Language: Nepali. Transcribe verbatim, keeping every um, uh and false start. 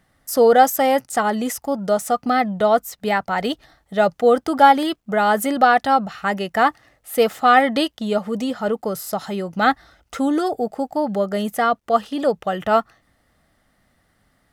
सोह्र सय चालिसको दशकमा डच व्यापारी र पोर्तुगाली ब्राजिलबाट भागेका सेफार्डिक यहुदीहरूको सहयोगमा ठुलो उखुको बगैँचा पहिलोपल्ट